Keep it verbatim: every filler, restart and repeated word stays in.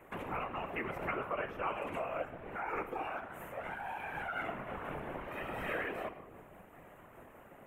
I don't know if he was coming, but I shot him. But